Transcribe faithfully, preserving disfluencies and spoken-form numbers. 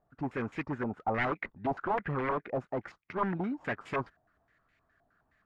and citizens alike described her work as extremely successful.